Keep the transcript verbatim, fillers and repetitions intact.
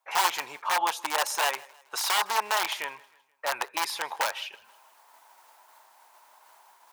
occasion he published the essay, The Serbian Nation and the Eastern Question.